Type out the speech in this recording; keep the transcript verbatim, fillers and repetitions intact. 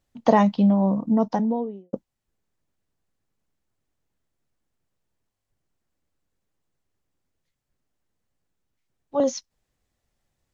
tranqui, no, no tan movido. Pues